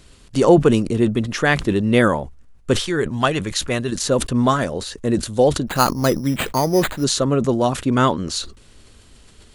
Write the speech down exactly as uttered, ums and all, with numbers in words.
The opening, it had been contracted and narrow, but here it might have expanded itself to miles, and its vaulted top might reach almost to the summit of the lofty mountains.